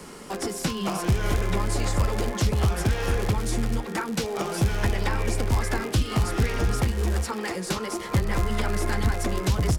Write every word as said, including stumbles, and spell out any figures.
What it seems, the ones who's following dreams, the ones who knock down doors, and allow us to pass down keys. Pray that we speak with a tongue that is honest, and that we understand how to be modest.